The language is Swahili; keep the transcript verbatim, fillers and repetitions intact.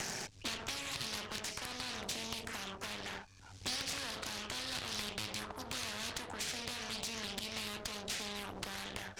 Inapatikana mjini Kampala. Mji wa Kampala una idadi kubwa ya watu kushinda miji mingine yote nchini Uganda.